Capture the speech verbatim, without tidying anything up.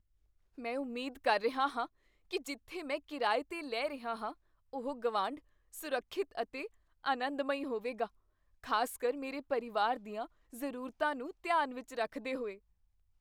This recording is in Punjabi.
ਮੈਂ ਉਮੀਦ ਕਰ ਰਿਹਾ ਹਾਂ ਕੀ ਜਿੱਥੇ ਮੈਂ ਕਿਰਾਏ 'ਤੇ ਲੈ ਰਿਹਾ ਹਾਂ ਉਹ ਗੁਆਂਢ ਸੁਰੱਖਿਅਤ ਅਤੇ ਅਨੰਦਮਈ ਹੋਵੇਗਾ, ਖ਼ਾਸਕਰ ਮੇਰੇ ਪਰਿਵਾਰ ਦੀਆਂ ਜ਼ਰੂਰਤਾਂ ਨੂੰ ਧਿਆਨ ਵਿੱਚ ਰੱਖਦੇ ਹੋਏ।